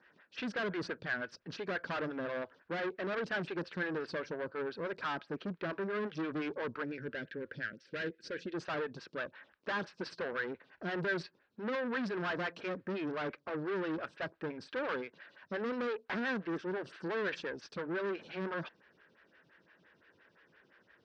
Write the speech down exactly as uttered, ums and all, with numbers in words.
she's got abusive parents, and she got caught in the middle, right? And every time she gets turned into the social workers or the cops, they keep dumping her in juvie or bringing her back to her parents, right? So she decided to split. That's the story. And there's no reason why that can't be like a really affecting story. And then they add these little flourishes to really hammer